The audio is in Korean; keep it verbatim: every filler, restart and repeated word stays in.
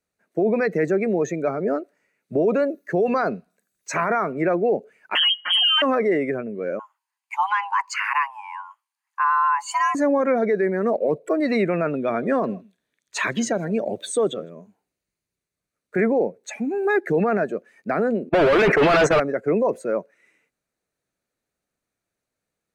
복음의 대적이 무엇인가 하면 모든 교만, 자랑이라고 아하게 얘기를 하는 거예요. 교만과 자랑이에요. 아, 신앙생활을 하게 되면 어떤 일이 일어나는가 하면 자기 자랑이 없어져요. 그리고 정말 교만하죠. 나는 뭐 원래 교만한 사람이다 그런 거 없어요.